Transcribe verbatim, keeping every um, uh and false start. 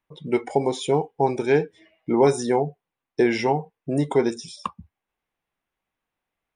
de promotion André Loizillon et Jean Nicoletti.